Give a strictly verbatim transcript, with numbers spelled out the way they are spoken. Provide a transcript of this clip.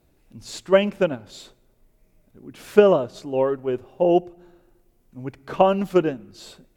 and strengthen us. It would fill us, Lord, with hope and with confidence